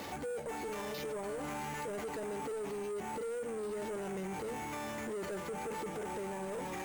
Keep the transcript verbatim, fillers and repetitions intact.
opinaba Chihuahua, que básicamente lo vivió tres millas solamente, y yo estoy súper súper pegado.